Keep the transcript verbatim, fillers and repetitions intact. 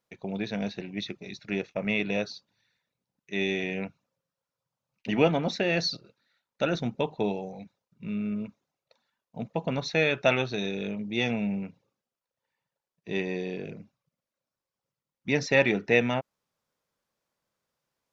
que como dicen es el vicio que destruye familias. eh, y bueno, no sé, es tal vez un poco, mm, un poco, no sé, tal vez eh, bien, eh, bien serio el tema.